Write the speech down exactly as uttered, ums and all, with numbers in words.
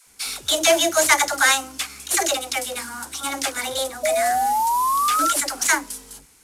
interview ko sa katungkuan. Isang tinag interview na ho. Hinga lang itong marilin o ganang mungkin sa tungkusan.